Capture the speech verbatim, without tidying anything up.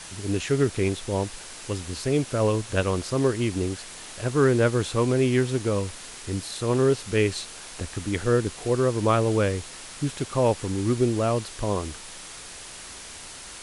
in the sugarcane swamp was the same fellow that on summer evenings, ever and ever so many years ago, in sonorous bass that could be heard a quarter of a mile away, used to call from Reuben Loud's pond.